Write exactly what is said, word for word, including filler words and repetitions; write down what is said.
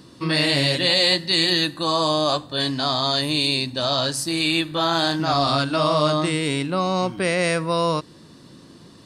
मेरे दिल को अपना ही दासी बना लो, दिलों पे वो